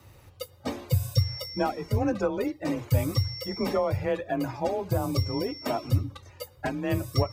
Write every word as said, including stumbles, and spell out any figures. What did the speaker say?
Now, if you want to delete anything, you can go ahead and hold down the delete button, and then what